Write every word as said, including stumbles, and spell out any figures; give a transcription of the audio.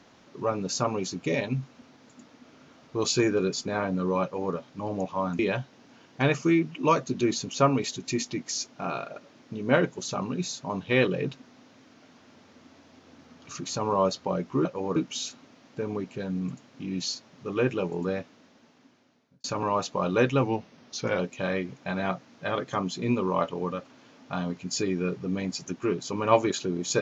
run the summaries again, we'll see that it's now in the right order, normal, high, and here. And if we'd like to do some summary statistics, uh, numerical summaries on hair lead, if we summarize by group or groups, then we can use the lead level there, summarize by lead level, say OK, and out, out it comes in the right order, and we can see the, the means of the groups. I mean, obviously we've set